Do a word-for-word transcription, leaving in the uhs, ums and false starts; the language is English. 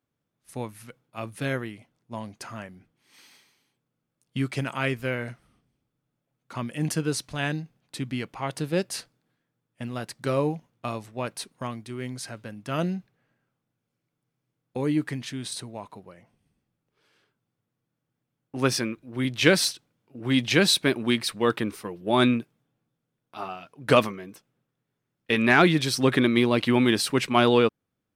for v- a very long time. You can either come into this plan to be a part of it and let go of what wrongdoings have been done, or you can choose to walk away. Listen, we just we just spent weeks working for one uh, government, and now you're just looking at me like you want me to switch my loyalty